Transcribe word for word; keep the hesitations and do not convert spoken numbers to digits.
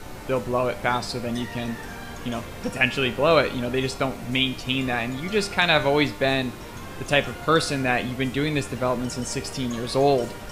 they'll blow it faster than you can, you know, potentially blow it. You know, they just don't maintain that. And you just kind of have always been the type of person that you've been doing this development since sixteen years old.